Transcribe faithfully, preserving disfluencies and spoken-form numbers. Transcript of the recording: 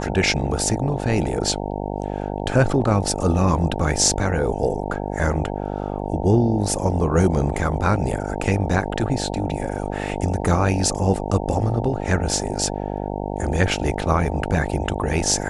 tradition were signal failures. Turtle doves alarmed by sparrowhawk, and wolves on the Roman Campagna came back to his studio in the guise of abominable heresies, and Ashley climbed back into Graysand.